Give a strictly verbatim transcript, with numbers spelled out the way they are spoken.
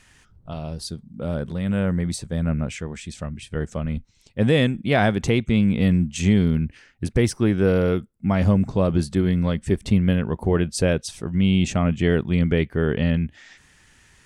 uh, so, uh, Atlanta or maybe Savannah. I'm not sure where she's from, but she's very funny. And then, yeah, I have a taping in June. It's basically the my home club is doing like fifteen minute recorded sets for me, Shauna Jarrett, Liam Baker, and